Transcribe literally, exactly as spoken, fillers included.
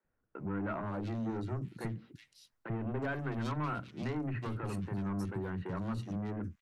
Böyle acil diyorsun. Pek hayırlı gelmedin ama neymiş bakalım senin anlatacağın şey. Anlat dinleyelim.